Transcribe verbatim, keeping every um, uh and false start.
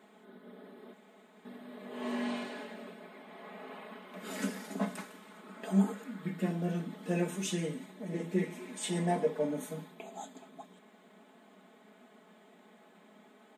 Dükkanların telefon şey, elektrik şey nerede panosu?